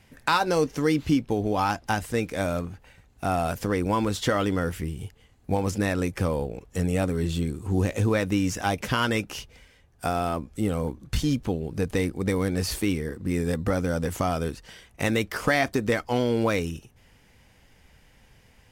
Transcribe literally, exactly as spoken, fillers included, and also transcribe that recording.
I know three people who I, I think of, uh, three. One was Charlie Murphy, one was Natalie Cole, and the other is you, who who had these iconic, uh, you know, people that they they were in the sphere, be it their brother or their fathers, and they crafted their own way